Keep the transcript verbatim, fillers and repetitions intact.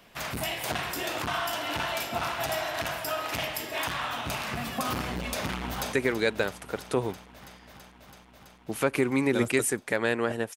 افتكر بجد انا افتكرتهم وفاكر مين اللي كسب كمان واحنا في